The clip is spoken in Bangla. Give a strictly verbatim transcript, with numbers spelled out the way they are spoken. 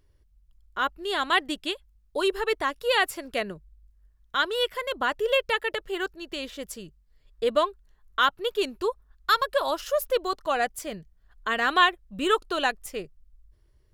আপনি আমার দিকে ওইভাবে তাকিয়ে আছেন কেন? আমি এখানে বাতিলের টাকাটা ফেরত নিতে এসেছি এবং আপনি কিন্তু আমাকে অস্বস্তি বোধ করাচ্ছেন আর আমার বিরক্ত লাগছে।